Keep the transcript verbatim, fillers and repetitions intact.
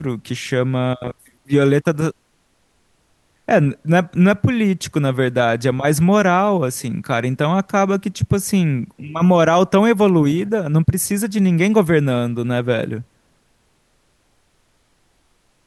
livro que chama Violeta da... É, n- não é, não é político, na verdade, é mais moral, assim, cara. Então acaba que, tipo assim, uma moral tão evoluída não precisa de ninguém governando, né, velho?